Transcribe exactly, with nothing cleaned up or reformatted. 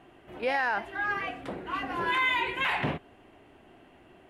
Yeah. That's right. Bye-bye.